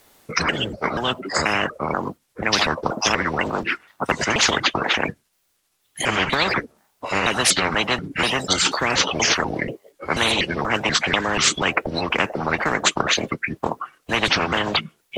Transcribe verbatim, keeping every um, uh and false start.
look at, um, you know, which are pattern language of a potential expression. And the broker, uh, this year, they did, they did this cross-culturally. They had these cameras, like, look at the micro expressions of people. They determined